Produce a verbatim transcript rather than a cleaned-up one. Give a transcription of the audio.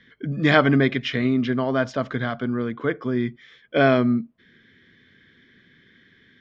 having to make a change and all that stuff could happen really quickly. Um,